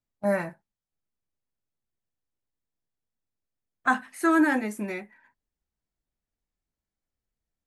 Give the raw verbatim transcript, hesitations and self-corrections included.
ええ。あ、そうなんですね。